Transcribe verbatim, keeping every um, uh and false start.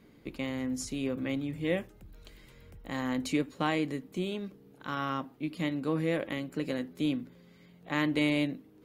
you can see your menu here, and to apply the theme uh, you can go here and click on a theme, and then